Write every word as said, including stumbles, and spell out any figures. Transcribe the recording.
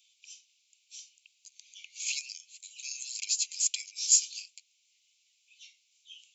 Афина, в каком возрасте последовал салат?